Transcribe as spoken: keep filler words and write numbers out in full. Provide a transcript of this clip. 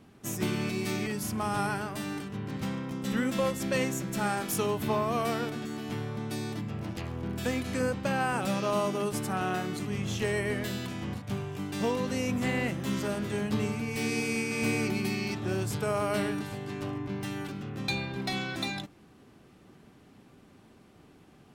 See you smile through both space and time so far. Think about all those times we shared, holding hands underneath the stars.